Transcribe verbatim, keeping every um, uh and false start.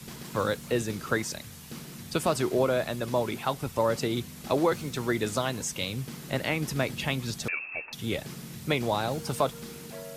for it is increasing. Tufatu Order and the Māori Health Authority are working to redesign the scheme and aim to make changes to it next year. Meanwhile, Tufatu